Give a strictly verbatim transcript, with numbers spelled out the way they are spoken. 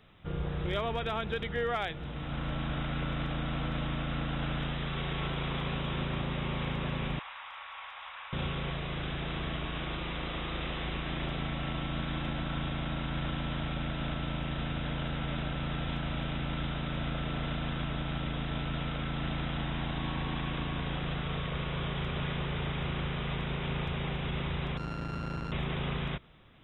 We have about a hundred degree rise.